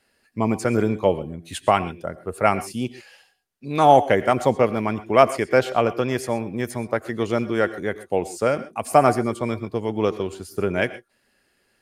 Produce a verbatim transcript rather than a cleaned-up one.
Mamy ceny rynkowe, nie wiem, w Hiszpanii, tak, we Francji. No okej, okay, tam są pewne manipulacje też, ale to nie są, nie są takiego rzędu jak, jak w Polsce, a w Stanach Zjednoczonych no to w ogóle to już jest rynek.